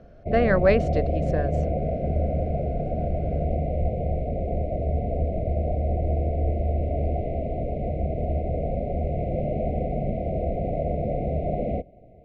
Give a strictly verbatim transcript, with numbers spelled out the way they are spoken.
They are wasted, he says.